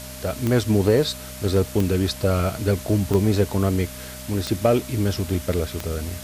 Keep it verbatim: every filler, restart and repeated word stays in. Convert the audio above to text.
més modest des del punt de vista del compromís econòmic municipal i més útil per a la ciutadania.